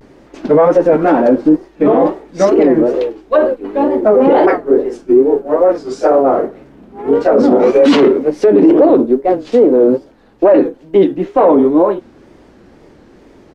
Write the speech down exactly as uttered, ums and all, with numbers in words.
Ma vamos a tornare al no, no, non è one is the satellite. Can you tell us what they're doing? The service code, you can see those. Well, be, before, you know,